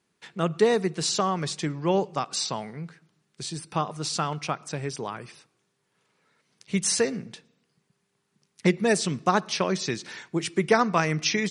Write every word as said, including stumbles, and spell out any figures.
Now, David, the psalmist who wrote that song, this is part of the soundtrack to his life, he'd sinned. He'd made some bad choices, which began by him choosing